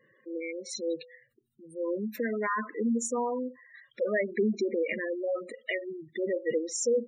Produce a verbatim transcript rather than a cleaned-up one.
managed to like room for rap in the song, but like they did it and I loved every bit of it. It was so